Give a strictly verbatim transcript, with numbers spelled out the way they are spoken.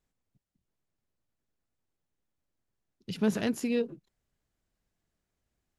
Ich meine, das Einzige,